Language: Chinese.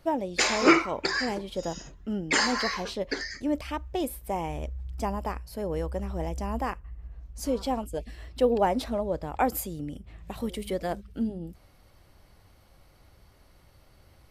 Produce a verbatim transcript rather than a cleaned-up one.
转了一圈以后，后来就觉得，嗯，那就还是因为他 base 在加拿大，所以我又跟他回来加拿大，所以这样子就完成了我的二次移民。然后我就觉得，嗯，